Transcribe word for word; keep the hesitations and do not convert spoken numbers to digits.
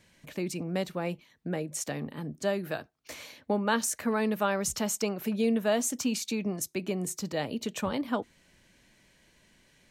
including Medway, Maidstone and Dover. Well, mass coronavirus testing for university students begins today to try and help